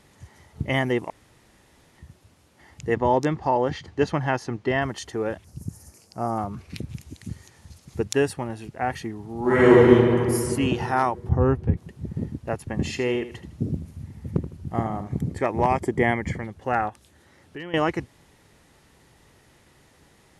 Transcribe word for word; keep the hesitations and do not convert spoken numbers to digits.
and they've they've all been polished. This one has some damage to it, um, but this one is actually really, see how perfect that's been shaped. Um, it's got lots of damage from the plow. But anyway, like a